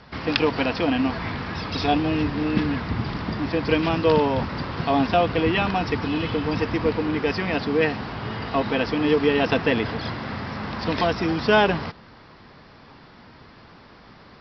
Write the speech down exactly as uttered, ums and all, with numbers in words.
centro de operaciones, ¿no? Se arma un, un, un centro de mando avanzado que le llaman, se comunican con ese tipo de comunicación y a su vez a operaciones ellos vía satélites. Son fáciles de usar.